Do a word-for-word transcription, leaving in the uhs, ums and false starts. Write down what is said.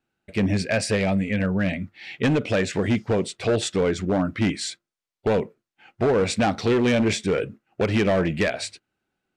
in his essay on the inner ring, in the place where he quotes Tolstoy's War and Peace. Quote, Boris now clearly understood what he had already guessed.